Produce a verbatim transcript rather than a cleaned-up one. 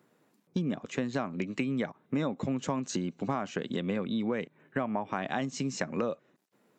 一秒圈上零叮咬，没有空窗期，不怕水，也没有异味，让毛孩安心享乐。